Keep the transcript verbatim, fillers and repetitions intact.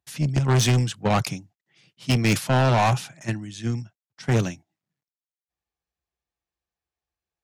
Female resumes walking. He may fall off and resume trailing.